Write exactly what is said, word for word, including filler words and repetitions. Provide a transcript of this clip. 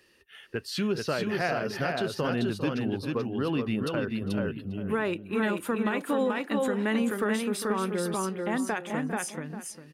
that suicide, that suicide has, has, not just on, not individuals, just on individuals, but really but the entire, really entire community. community. Right. You right. know, for you Michael, know, for Michael and for many, and for first, many responders, first responders and veterans, and veterans